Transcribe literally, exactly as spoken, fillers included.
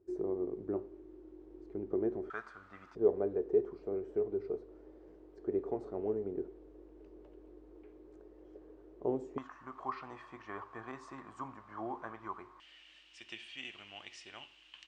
euh, blanc. Ce qui va nous permettre en fait d'éviter d'avoir mal de la tête ou ce genre de choses. Parce que l'écran sera moins lumineux. Ensuite, le prochain effet que j'avais repéré, c'est le zoom du bureau amélioré. Cet effet est vraiment excellent.